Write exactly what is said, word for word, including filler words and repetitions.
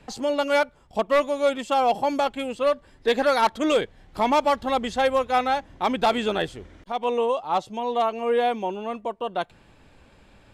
আজমল ডাঙৰীয়াক সতৰ্ক কৰি দিছোঁ আৰু অসমবাসীৰ ওচৰত তেখেতক আঁঠুলৈ ক্ষমা প্ৰাৰ্থনা বিচাৰিবৰ কাৰণে আমি দাবী জনাইছোঁ। দেখা পালোঁ আজমল ডাঙৰীয়াই মনোনয়ন পত্ৰ দাখিল